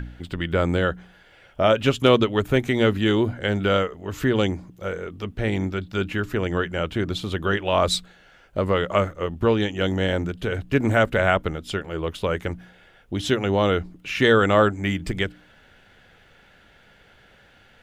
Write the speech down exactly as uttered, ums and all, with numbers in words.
things to be done there. Uh, just know that we're thinking of you, and uh, we're feeling uh, the pain that, that you're feeling right now, too. This is a great loss of a, a, a brilliant young man that uh, didn't have to happen, it certainly looks like. And we certainly want to share in our need to get